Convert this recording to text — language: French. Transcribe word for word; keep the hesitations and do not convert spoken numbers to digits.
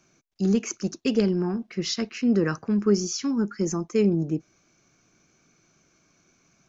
Il explique également que chacune de leurs compositions représentait une idée.